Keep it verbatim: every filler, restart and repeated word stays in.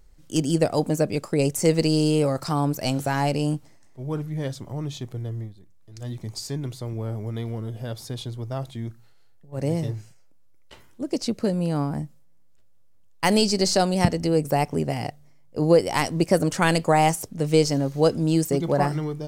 it either opens up your creativity or calms anxiety. But what if you had some ownership in that music, and now you can send them somewhere when they want to have sessions without you? What if? Can... Look at you putting me on. I need you to show me how to do exactly that. What I, because I'm trying to grasp the vision of what music. We can partner I, with that.